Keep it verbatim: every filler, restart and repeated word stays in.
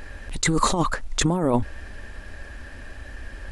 at two o'clock tomorrow.